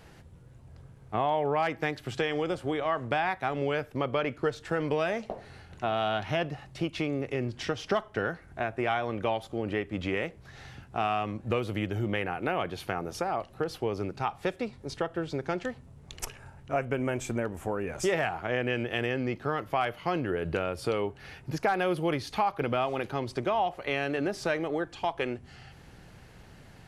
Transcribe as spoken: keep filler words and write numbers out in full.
All right, thanks for staying with us. We are back. I'm with my buddy Chris Tremblay, uh, head teaching instructor at the Island Golf School in J P G A. Um, those of you who may not know, I just found this out. Chris was in the top fifty instructors in the country. I've been mentioned there before, yes. Yeah, and in, and in the current five hundred. Uh, so this guy knows what he's talking about when it comes to golf. And in this segment, we're talking